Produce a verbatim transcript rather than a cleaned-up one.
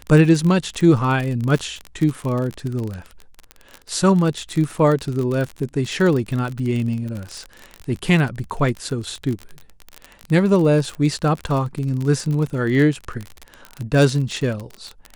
but it is much too high and much too far to the left. So much too far to the left that they surely cannot be aiming at us. They cannot be quite so stupid. Nevertheless, we stop talking and listen with our ears pricked. A dozen shells.